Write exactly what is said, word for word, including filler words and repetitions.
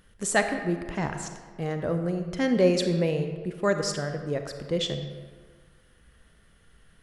The second week passed, and only ten days remained before the start of the expedition.